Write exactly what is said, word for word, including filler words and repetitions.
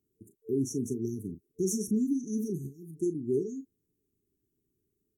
Ocean's Eleven. Does this movie even have goodwill?